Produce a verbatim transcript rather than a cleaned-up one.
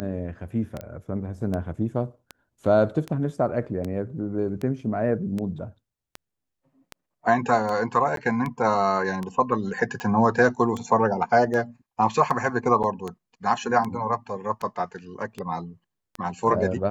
آه، خفيفه، افلام بحس انها خفيفه فبتفتح نفسي على الاكل، يعني هي ب- ب- بتمشي معايا بالمود ده. يعني انت انت رايك ان انت يعني بتفضل حته ان هو تاكل وتتفرج على حاجه. انا بصراحه بحب كده برضو، ما اعرفش ليه عندنا رابطه الرابطه بتاعت الاكل مع ال- مع الفرجه أه دي.